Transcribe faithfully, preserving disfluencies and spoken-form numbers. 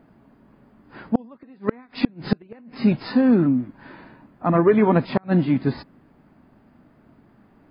Well, look at his reaction to the empty tomb. And I really want to challenge you to